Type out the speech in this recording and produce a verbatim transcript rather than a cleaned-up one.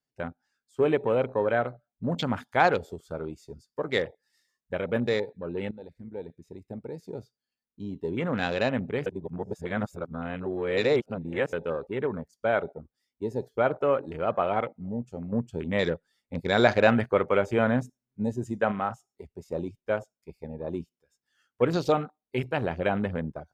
¿tá? Suele poder cobrar mucho más caro sus servicios. ¿Por qué? De repente, volviendo al ejemplo del especialista en precios, y te viene una gran empresa que con vos se gana en U R y no te hace todo, quiere un experto. Y ese experto le va a pagar mucho, mucho dinero. En general, las grandes corporaciones necesitan más especialistas que generalistas. Por eso son estas las grandes ventajas.